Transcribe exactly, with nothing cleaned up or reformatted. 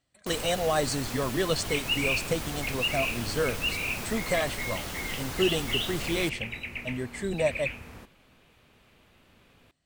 Analyzes your real estate deals taking into account reserves, true cash flow, including depreciation, and your true net equity.